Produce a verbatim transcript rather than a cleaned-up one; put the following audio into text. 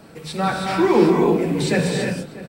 It's not true in the sense